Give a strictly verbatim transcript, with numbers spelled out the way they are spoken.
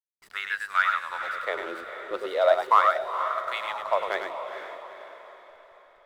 latest line of Lumix cameras was the L X five, a premium contract